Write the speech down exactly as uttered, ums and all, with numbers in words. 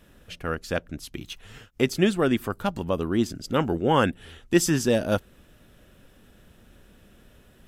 her acceptance speech. It's newsworthy for a couple of other reasons. Number one, this is a, a